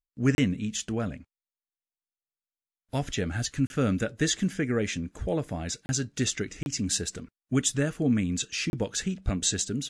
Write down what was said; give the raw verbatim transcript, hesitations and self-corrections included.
within each dwelling. Ofgem has confirmed that this configuration qualifies as a district heating system, which therefore means shoebox heat pump systems